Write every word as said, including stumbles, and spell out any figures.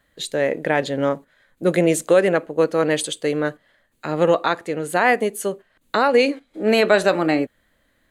što je građeno dugi niz godina, pogotovo nešto što ima a, vrlo aktivnu zajednicu, ali nije baš da mu ne ide.